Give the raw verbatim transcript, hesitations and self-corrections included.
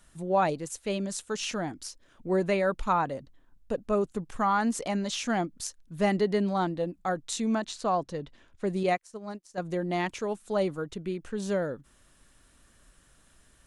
White is famous for shrimps, where they are potted, but both the prawns and the shrimps vended in London are too much salted for the excellence of their natural flavor to be preserved.